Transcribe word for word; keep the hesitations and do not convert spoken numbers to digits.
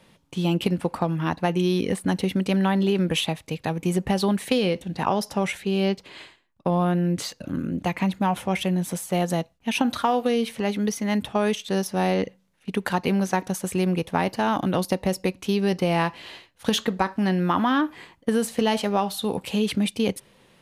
die ein Kind bekommen hat, weil die ist natürlich mit dem neuen Leben beschäftigt. Aber diese Person fehlt und der Austausch fehlt. Und ähm, da kann ich mir auch vorstellen, dass es sehr, sehr, ja schon traurig, vielleicht ein bisschen enttäuscht ist, weil, wie du gerade eben gesagt hast, das Leben geht weiter. Und aus der Perspektive der frisch gebackenen Mama ist es vielleicht aber auch so, okay, ich möchte jetzt